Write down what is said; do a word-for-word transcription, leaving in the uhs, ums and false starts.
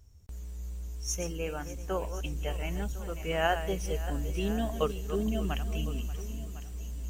Se levantó en terrenos propiedad de Secundino Ortuño Martínez.